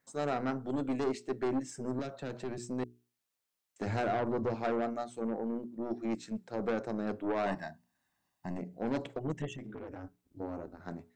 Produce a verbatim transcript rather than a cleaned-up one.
Buna rağmen bunu bile işte belli sınırlar çerçevesinde işte her avladığı hayvandan sonra onun ruhu için Tabiat Ana'ya dua eden, hani ona onu teşekkür eden bu arada hani